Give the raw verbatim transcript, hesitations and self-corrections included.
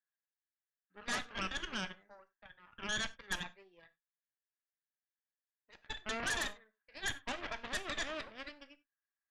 بالعكس أنا ما أعرفه أنا عرفت العادية. اه هي هي هي بنت جدا.